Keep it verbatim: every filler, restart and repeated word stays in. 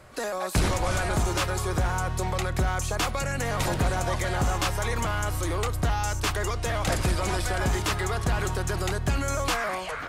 Sigo volando ciudad en ciudad, tumbando el club, ya no paraneo. Con cara de que nada va a salir más, soy un rockstar, tú que goteo. Estoy donde yo les dije que iba a estar, ustedes donde están no lo veo.